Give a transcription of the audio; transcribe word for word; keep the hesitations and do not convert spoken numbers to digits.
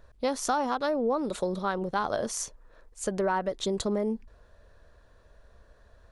"Yes, I had a wonderful time with Alice," said the rabbit gentleman.